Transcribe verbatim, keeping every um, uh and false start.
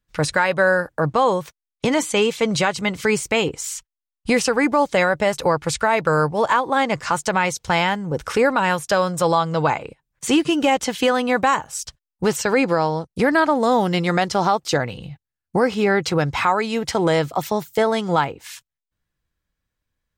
prescriber, or both in a safe and judgment-free space. Your Cerebral therapist or prescriber will outline a customized plan with clear milestones along the way, so you can get to feeling your best. With Cerebral, you're not alone in your mental health journey. We're here to empower you to live a fulfilling life.